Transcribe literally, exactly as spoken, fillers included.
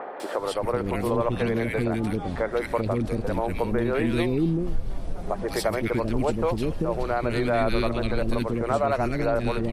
y sobre todo por el futuro de los que vienen detrás, que es lo importante. Tenemos un convenio de Irlum, pacíficamente por supuesto, no es una medida totalmente desproporcionada a la cantidad de policías